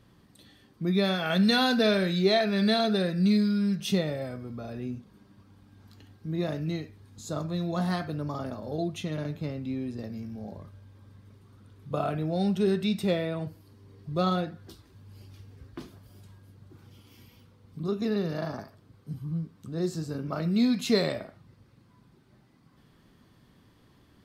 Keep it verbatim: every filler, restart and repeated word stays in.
We got another, yet another new chair, everybody. We got new, something, what happened to my old chair I can't use anymore. But it won't do detail, but look at that. This is my new chair.